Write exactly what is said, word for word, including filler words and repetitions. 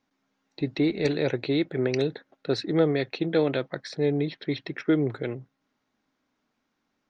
Die D L R G bemängelt, dass immer mehr Kinder und Erwachsene nicht richtig schwimmen können.